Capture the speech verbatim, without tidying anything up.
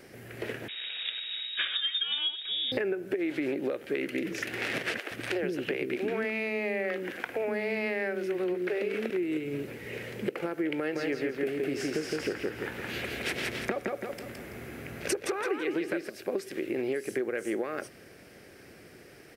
And the baby, you love babies. There's a baby. Wah, wah, there's a little baby. It probably reminds you of your baby sister. No, no, no. It's a potty. At least that's what it's supposed to be. In here it could be whatever you want.